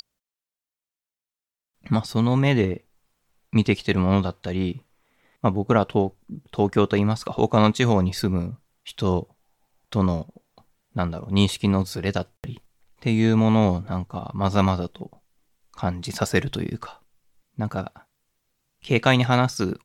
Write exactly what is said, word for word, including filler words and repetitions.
まあその目で見てきてるものだったり、まあ僕ら 東, 東京といいますか他の地方に住む人とのなんだろう認識のズレだったりっていうものをなんかまざまざと感じさせるというか、なんか軽快に話す